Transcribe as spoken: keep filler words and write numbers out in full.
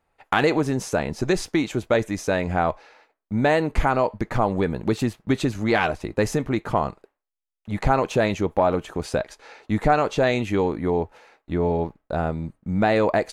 And it was insane. So this speech was basically saying how men cannot become women, which is which is reality. They simply can't. You cannot change your biological sex. You cannot change your your your um, male ex